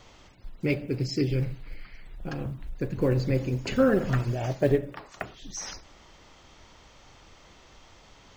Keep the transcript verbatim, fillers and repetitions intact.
make the decision uh, that the court is making turn on that, but it